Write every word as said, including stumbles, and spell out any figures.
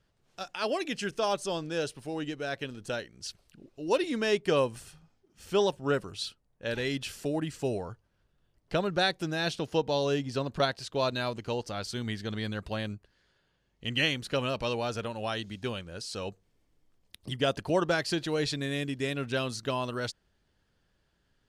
I want to get your thoughts on this before we get back into the Titans. What do you make of Phillip Rivers at age forty-four, coming back to the National Football League? He's on the practice squad now with the Colts. I assume he's going to be in there playing in games coming up. Otherwise, I don't know why he'd be doing this. So you've got the quarterback situation in Indy. Daniel Jones is gone. The rest.